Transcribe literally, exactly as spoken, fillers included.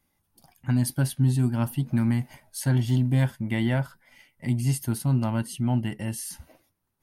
Un espace muséographique nommé salle Gilbert-Gaillard existe au centre d'un bâtiment des s.